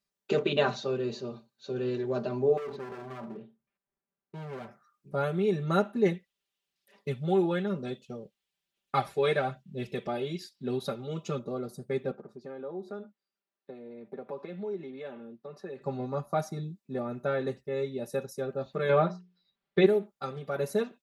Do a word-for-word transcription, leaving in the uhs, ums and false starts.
¿Qué opinás sobre eso? Sobre el Guatambú, sobre el Maple. Para mí el Maple es muy bueno, de hecho, afuera de este país lo usan mucho, todos los skaters profesionales lo usan, eh, pero porque es muy liviano, entonces es como más fácil levantar el skate y hacer ciertas pruebas, pero a mi parecer